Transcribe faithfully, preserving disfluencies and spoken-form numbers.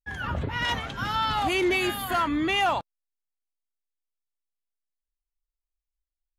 He needs some milk.